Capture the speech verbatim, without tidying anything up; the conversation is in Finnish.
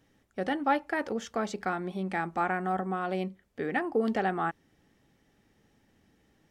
Joten vaikka et uskoisikaan mihinkään paranormaaliin, pyydän kuuntelemaan.